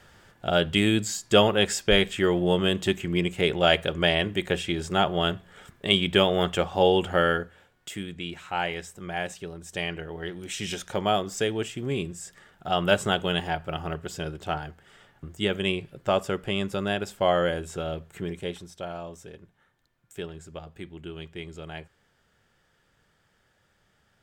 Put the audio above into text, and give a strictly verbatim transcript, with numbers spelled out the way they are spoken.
Uh, dudes, don't expect your woman to communicate like a man, because she is not one, and you don't want to hold her to the highest masculine standard where she just come out and say what she means. Um, that's not going to happen one hundred percent of the time. Do you have any thoughts or opinions on that as far as uh, communication styles and feelings about people doing things on act?